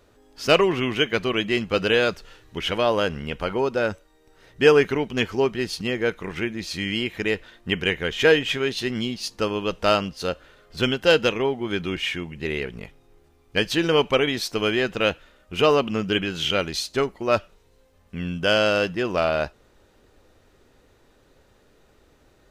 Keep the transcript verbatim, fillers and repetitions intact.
Снаружи уже который день подряд бушевала непогода. Белые крупные хлопья снега кружились в вихре непрекращающегося неистового танца, заметая дорогу, ведущую к деревне. От сильного порывистого ветра жалобно дребезжали стекла. Да, дела.